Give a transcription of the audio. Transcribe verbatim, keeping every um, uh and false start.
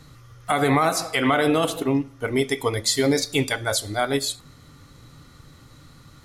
Además, el Mare Nostrum permite conexiones internacionales.